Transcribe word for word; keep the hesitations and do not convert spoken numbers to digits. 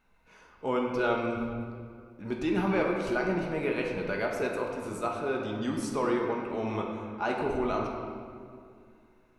Und ähm, mit denen haben wir ja wirklich lange nicht mehr gerechnet. Da gab es ja jetzt auch diese Sache, die News-Story rund um Alkohol am